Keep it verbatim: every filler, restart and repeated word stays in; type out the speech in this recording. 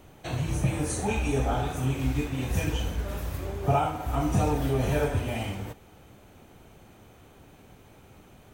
He's being squeaky about it so he can get the attention. But I'm, I'm telling you ahead of the game,